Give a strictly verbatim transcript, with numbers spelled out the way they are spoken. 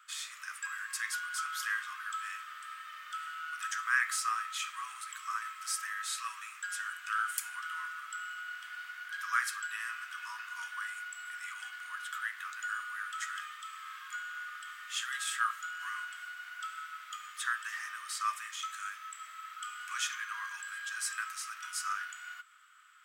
She left one of her textbooks upstairs on her bed. With a dramatic sigh, she rose and climbed the stairs slowly to her third-floor dorm room. The lights were dim in the long hallway, and the old boards creaked under her weary tread. She reached her room, turned the handle as softly as she could, pushing the door open just enough to slip inside.